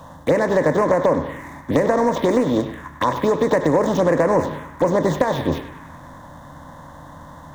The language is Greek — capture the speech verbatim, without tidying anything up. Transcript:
έναντι δεκατρών κρατών. Δεν ήταν όμως και λίγοι αυτοί οι οποίοι κατηγόρησαν τους Αμερικανούς. Πως με τη στάση τους